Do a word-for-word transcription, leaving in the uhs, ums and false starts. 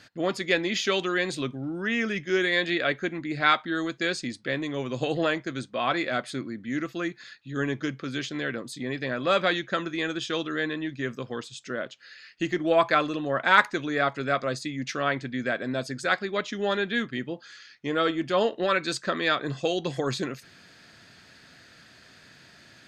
But once again, these shoulder ins look really good, Angie. I couldn't be happier with this. He's bending over the whole length of his body absolutely beautifully. You're in a good position there. Don't see anything. I love how you come to the end of the shoulder in and you give the horse a stretch. He could walk out a little more actively after that, but I see you trying to do that. And that's exactly what you want to do, people. You know, you don't want to just come out and hold the horse in a